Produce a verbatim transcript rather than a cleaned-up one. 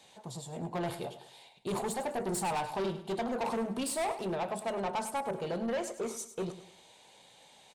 pues eso, en colegios. Y justo que te pensabas, jolín, yo tengo que coger un piso y me va a costar una pasta porque Londres es el